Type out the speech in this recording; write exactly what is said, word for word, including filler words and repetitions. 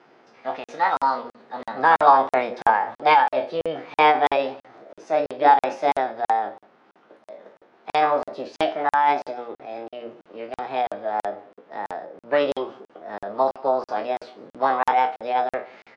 Okay, so not a long, um, not a long period of time. Now, if you have a, say you've got a set of uh, animals that you've synchronized, and, and you, you're going to have uh, uh, breeding uh, multiples, I guess, one right after the other,